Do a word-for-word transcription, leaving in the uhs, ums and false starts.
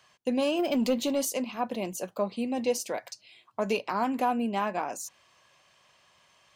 The main indigenous inhabitants of Kohima District are the Angami Nagas.